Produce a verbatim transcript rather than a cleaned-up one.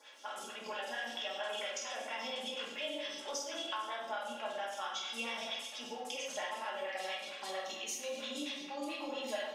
आपकी बोला था कि हमारा ये अच्छा लगता है, लेकिन फिर उसने आनंद बाबी का पर्दाफाश किया है कि वो किस तरह का लड़का है। हालांकि इसमें भी पूरी पूरी